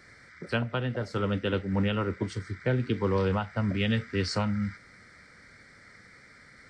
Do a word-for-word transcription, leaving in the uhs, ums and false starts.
transparentar solamente a la comunidad los recursos fiscales, que por lo demás también este, son